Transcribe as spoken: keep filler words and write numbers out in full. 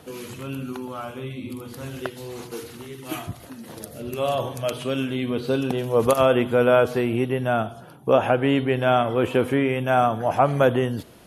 صلوا عليه وسلموا تسليما اللهم صل وسلم وبارك على سيدنا وحبيبنا وشفيعنا محمد